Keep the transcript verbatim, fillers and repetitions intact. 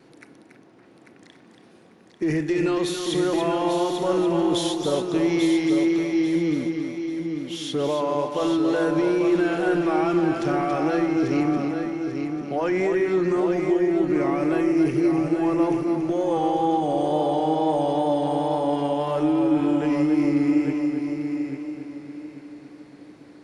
اهدنا الصراط المستقيم صراط الذين أنعمت عليهم غير المغضوب عليهم ولا الضالين.